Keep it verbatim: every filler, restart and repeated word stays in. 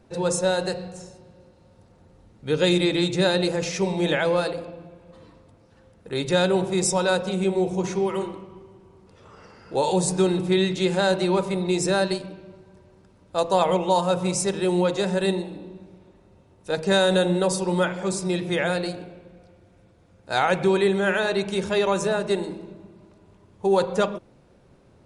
وسادت بغير رجالها الشم العوالي، رجال في صلاتهم خشوع وأسد في الجهاد وفي النزال، أطاعوا الله في سر وجهر فكان النصر مع حسن الفعال، أعدوا للمعارك خير زاد هو التقوى